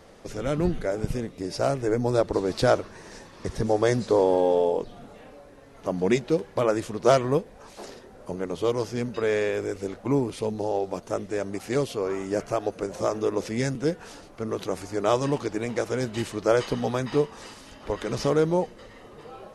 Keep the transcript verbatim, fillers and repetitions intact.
No nunca, es decir, quizás debemos de aprovechar este momento tan bonito para disfrutarlo, aunque nosotros siempre desde el club somos bastante ambiciosos y ya estamos pensando en lo siguiente, pero nuestros aficionados lo que tienen que hacer es disfrutar estos momentos, porque no sabremos